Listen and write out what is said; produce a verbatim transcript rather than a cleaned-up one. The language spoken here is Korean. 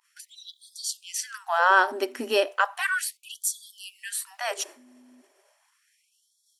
지금 쓰는 거야. 근데 그게 아페롤 스프리츠 음료수인데